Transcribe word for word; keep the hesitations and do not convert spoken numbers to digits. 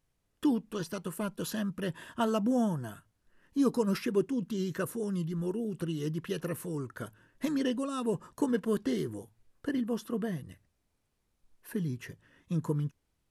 Tutto è stato fatto sempre alla buona. Io conoscevo tutti i cafoni di Morutri e di Pietrafolca e mi regolavo come potevo, per il vostro bene. Felice incominciò